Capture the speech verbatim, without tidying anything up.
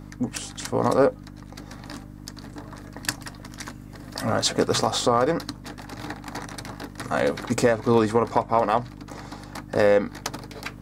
Oops, it's falling out there. Alright, so get this last side in. Right, be careful because all these want to pop out now. Um,